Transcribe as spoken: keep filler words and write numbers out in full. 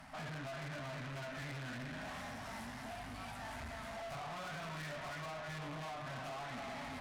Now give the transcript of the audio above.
தமிழகனுடைய பண்பாட்டை உருவாக்க தாய்